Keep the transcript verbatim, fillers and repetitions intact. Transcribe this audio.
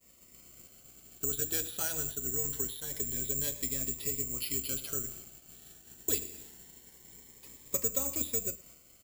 There was a dead silence in the room for a second as Annette began to take in what she had just heard. Wait, but the doctor said that